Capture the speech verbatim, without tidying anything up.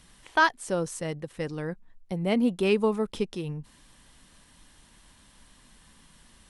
"Thought so," said the fiddler, and then he gave over kicking.